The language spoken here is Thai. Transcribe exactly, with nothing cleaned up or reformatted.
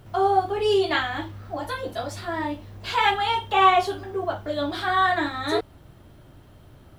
เออก็ดีนะหัวเจ้าหญิงเจ้าชายแพงไหมแกชุดมันดูแบบเปลืองผ้านะ